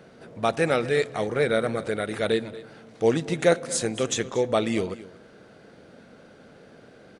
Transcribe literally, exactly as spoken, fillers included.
Baten alde aurrera eramaten ari garen politikak sendotzeko balio.